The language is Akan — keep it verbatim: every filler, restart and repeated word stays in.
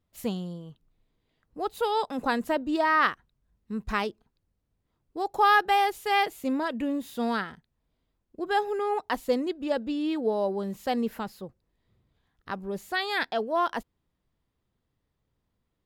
tee. Woto nkwanta bia mpai. Wokɔ bɛyɛ sima dunson a wobɛhunu asɛnnibea bi wɔ wo nsa nifa so. Abrosan a ɛwɔ